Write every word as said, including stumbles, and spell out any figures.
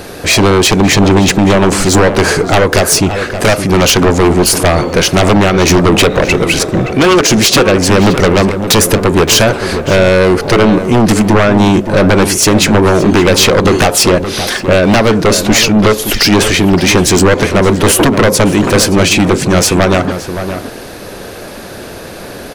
siedemdziesiąt dziewięć milionów złotych alokacji trafi do naszego województwa też na wymianę źródeł ciepła przede wszystkim. No i oczywiście realizujemy program Czyste Powietrze, w którym indywidualni beneficjenci mogą ubiegać się o dotacje nawet do stu trzydziestu siedmiu tysięcy złotych, nawet do stu procent intensywności i dofinansowania